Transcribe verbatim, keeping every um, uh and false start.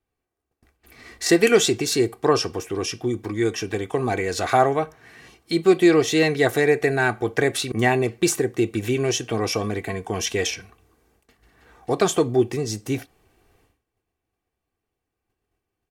Σε δήλωσή της, η εκπρόσωπος του Ρωσικού Υπουργείου Εξωτερικών Μαρία Ζαχάροβα είπε ότι η Ρωσία ενδιαφέρεται να αποτρέψει μια ανεπίστρεπτη επιδείνωση των ρωσοαμερικανικών σχέσεων. Όταν στον Πούτιν ζητήθηκε